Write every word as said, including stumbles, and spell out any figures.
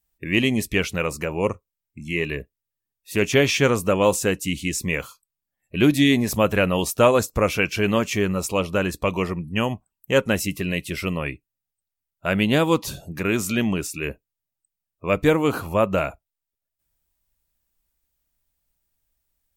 Вели неспешный разговор, ели. Все чаще раздавался тихий смех. Люди, несмотря на усталость прошедшей ночи, наслаждались погожим днем и относительной тишиной. А меня вот грызли мысли. Во-первых, вода.